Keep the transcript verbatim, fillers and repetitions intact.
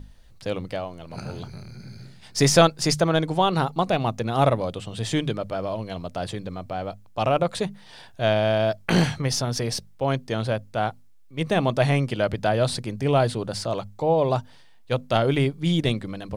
Se ei ollut mikään ongelma mulla. Siis se on siis tämmöinen niin vanha matemaattinen arvoitus on siis syntymäpäiväongelma tai syntymäpäiväparadoksi, öö, missä on siis pointti on se, että miten monta henkilöä pitää jossakin tilaisuudessa olla koolla, jotta yli viisikymmentä